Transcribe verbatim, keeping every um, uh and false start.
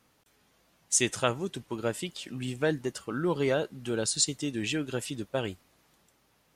Ses travaux topographiques lui valent d'être lauréat de la Société de géographie de Paris.